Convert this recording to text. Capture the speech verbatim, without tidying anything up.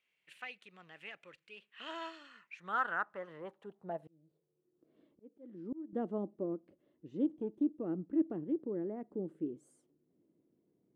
Le faille qui m'en avait apporté. Ah, je m'en rappellerai toute ma vie. C'était le jour d'avant Pâques. J'étais pas à me préparer pour aller à Confesse.